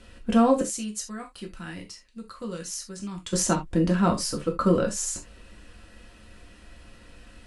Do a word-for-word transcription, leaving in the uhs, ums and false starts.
But all the seats were occupied. Lucullus was not to sup in the house of Lucullus.